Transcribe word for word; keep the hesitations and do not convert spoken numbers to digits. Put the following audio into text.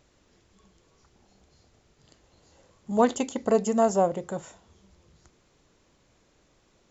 мультики про динозавриков